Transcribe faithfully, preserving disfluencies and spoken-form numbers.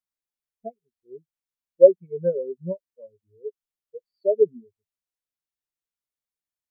Technically, breaking a mirror is not five years, but seven years.